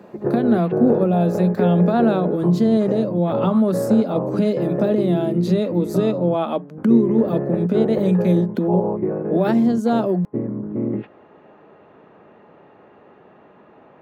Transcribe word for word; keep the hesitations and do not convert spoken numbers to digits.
Kana ku oraze Kampala ongyere owa Amosi akuhe empare yangye oze owa Abdul akumpere enkaito waheza